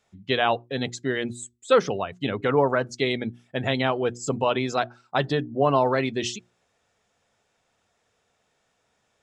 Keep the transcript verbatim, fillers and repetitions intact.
get out and experience social life, you know, go to a Reds game and, and hang out with some buddies. I, I did one already this year.